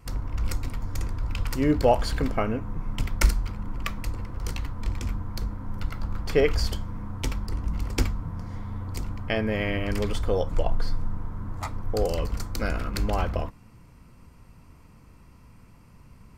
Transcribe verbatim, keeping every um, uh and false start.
uBox component, text, and then we'll just call it box, or uh, my box.